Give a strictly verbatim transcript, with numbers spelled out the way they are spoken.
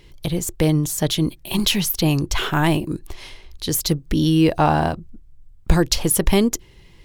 It has been such an interesting time just to be a participant